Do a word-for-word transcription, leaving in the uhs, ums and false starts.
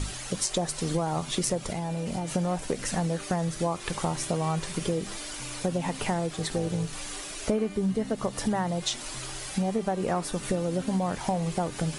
"It's just as well," she said to Annie, as the Northwicks and their friends walked across the lawn to the gate, where they had carriages waiting. "They'd have been difficult to manage, and everybody else will feel a little more at home without them."